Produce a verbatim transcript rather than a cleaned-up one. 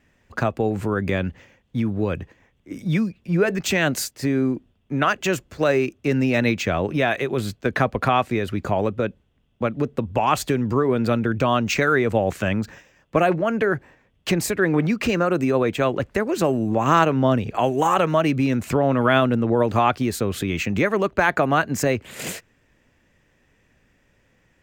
Cup over again, you would. You you had the chance to not just play in the N H L. Yeah, it was the cup of coffee, as we call it, but but with the Boston Bruins under Don Cherry, of all things. But I wonder, considering when you came out of the O H L, like there was a lot of money, a lot of money being thrown around in the World Hockey Association. Do you ever look back on that and say,